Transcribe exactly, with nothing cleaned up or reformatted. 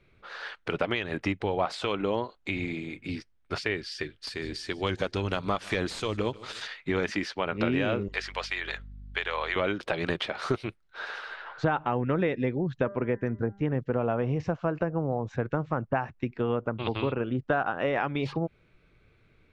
Pero también el tipo va solo y, y, no sé, se, se, se vuelca toda una mafia él solo y vos decís, bueno, en realidad Mm. es imposible, pero igual está bien hecha. O sea, a uno le, le gusta porque te entretiene, pero a la vez esa falta como ser tan fantástico, tan poco Ujú. realista, a, eh, a mí es como